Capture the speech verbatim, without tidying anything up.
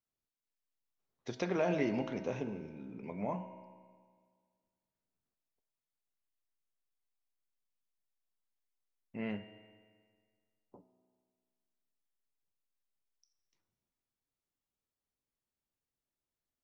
تفتكر الاهلي ممكن يتأهل من المجموعة؟ امم.